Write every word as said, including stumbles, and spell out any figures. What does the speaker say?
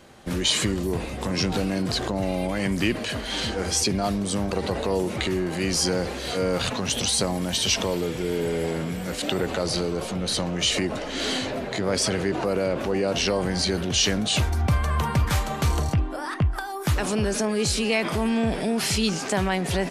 Luís Figo, conjuntamente com a M D I P, assinámos um protocolo que visa a reconstrução nesta escola da futura Casa da Fundação Luís Figo, que vai servir para apoiar jovens e adolescentes. A Fundação Luís Figo é como um filho também para